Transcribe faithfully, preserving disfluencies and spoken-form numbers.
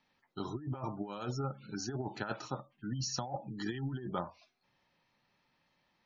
Rue Barboise, zéro quatre, huit cents Gréoux-les-Bains